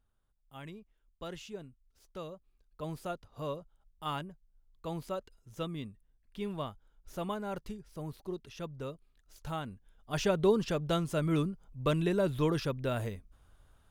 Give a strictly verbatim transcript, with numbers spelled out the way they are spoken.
आणि पर्शियन स्त कंसात ह आन कंसात जमीन किंवा समानार्थी संस्कृत शब्द स्थान अशा दोन शब्दांचा मिळून बनलेला जोडशब्द आहे.